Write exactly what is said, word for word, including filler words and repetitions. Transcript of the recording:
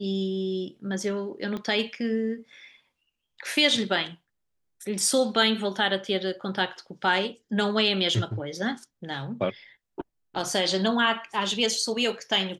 E, mas eu, eu notei que, que fez-lhe bem, lhe soube bem voltar a ter contacto com o pai. Não é a mesma coisa, não. Claro. Ou seja, não há, às vezes sou eu que tenho